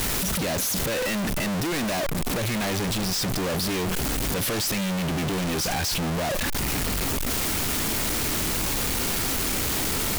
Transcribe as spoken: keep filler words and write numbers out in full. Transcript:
Yes, but in, in doing that, recognize that Jesus simply loves you, the first thing you need to be doing is asking what?